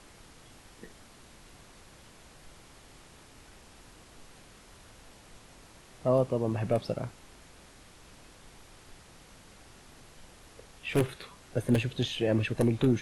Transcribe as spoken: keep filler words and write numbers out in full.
اه طبعا بحبها بصراحة. شفته بس ما شفتش، ما شو كملتوش.